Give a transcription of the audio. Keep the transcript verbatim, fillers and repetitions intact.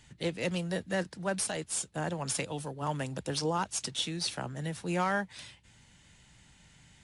if, I mean, that, that website's, I don't want to say overwhelming, but there's lots to choose from. And if we are